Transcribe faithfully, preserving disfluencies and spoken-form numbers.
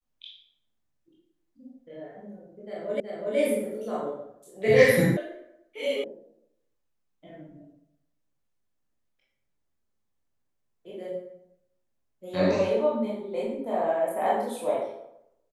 ايوه كده، ولا- ولازم بتطلع بره، ده لازم. أم، ايه ده؟ هي قريبة من اللي انت سألته شوية.